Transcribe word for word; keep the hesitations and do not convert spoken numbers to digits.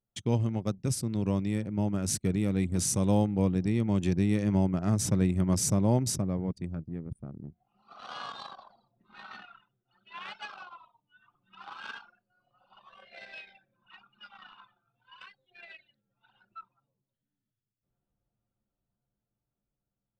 دانشگاه مقدس و نورانی امام عسکری علیه السلام، والده ماجده امام عصر علیهم السلام، صلواتی هدیه بفرمایید.